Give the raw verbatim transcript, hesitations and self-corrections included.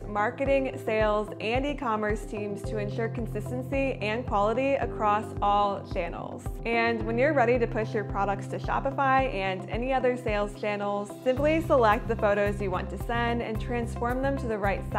marketing, sales, and e-commerce teams to ensure consistency and quality across all channels. And when you're ready to push your products to Shopify and any other sales channels, simply select the photos you want to send and transform them to the right size